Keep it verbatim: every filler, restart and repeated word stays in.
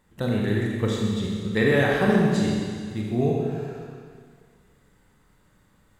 결단을 내릴 것인지, 내려야 하는지, 그리고